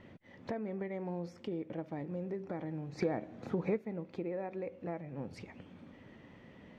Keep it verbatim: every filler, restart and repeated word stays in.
También veremos que Rafael Méndez va a renunciar. Su jefe no quiere darle la renuncia.